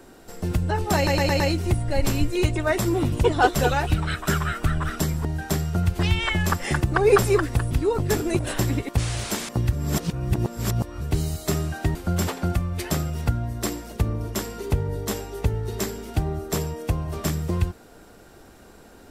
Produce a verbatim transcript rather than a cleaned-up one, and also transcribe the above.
Давай, иди скорее, иди, я тебя возьму. Якора. Ну иди, ёперный тебе.